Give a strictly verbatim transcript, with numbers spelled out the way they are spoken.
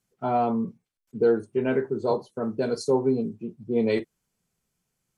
Um, there's genetic results from Denisovian D N A